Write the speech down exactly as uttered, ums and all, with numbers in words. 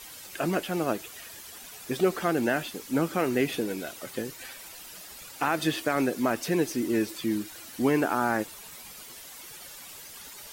I'm not trying to like, there's no condemnation, no condemnation in that, okay? I've just found that my tendency is to, when I